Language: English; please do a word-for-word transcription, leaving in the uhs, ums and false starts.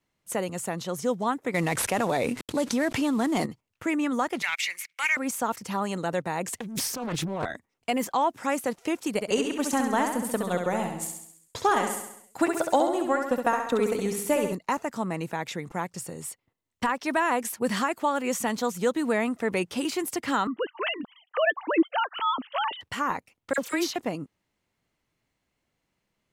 Setting essentials you'll want for your next getaway, like European linen, premium luggage options, buttery soft Italian leather bags, and so much more. And is all priced at fifty to eighty percent less than similar brands. Plus, Quince only works with factories that use safe and ethical manufacturing practices. Pack your bags with high-quality essentials you'll be wearing for vacations to come. Pack for free shipping.